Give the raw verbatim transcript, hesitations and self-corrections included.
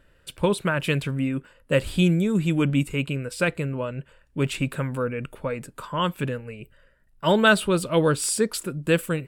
post-match interview that he knew he would be taking the second one, which he converted quite confidently. Elmas was our sixth different